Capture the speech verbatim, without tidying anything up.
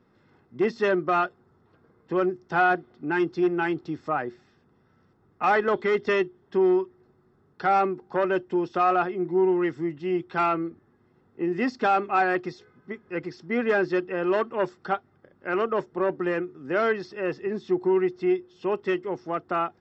December twenty-third, nineteen ninety-five. I located to Camp Koletu Salah Inguru refugee camp. In this camp, I experienced a lot of a lot of problems. There is insecurity, shortage of water,